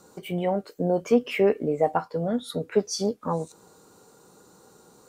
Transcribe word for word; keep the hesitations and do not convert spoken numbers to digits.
étudiantes, notez que les appartements sont petits, hein.